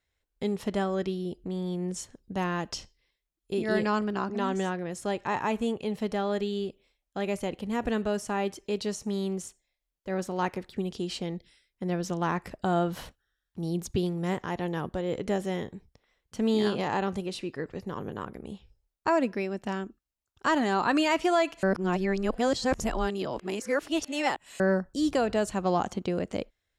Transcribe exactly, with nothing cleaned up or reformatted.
infidelity means that it, you're it, non-monogamous. Non-monogamous. Like, I, I think infidelity, like I said, can happen on both sides. It just means there was a lack of communication and there was a lack of needs being met. I don't know, but it, it doesn't, to me, yeah. I don't think it should be grouped with non-monogamy. I would agree with that. I don't know. I mean, I feel like ego does have a lot to do with it.